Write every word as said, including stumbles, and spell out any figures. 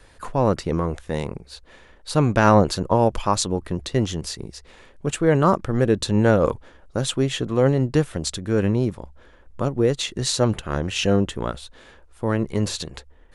equality among things, some balance in all possible contingencies, which we are not permitted to know, lest we should learn indifference to good and evil, but which is sometimes shown to us for an instant,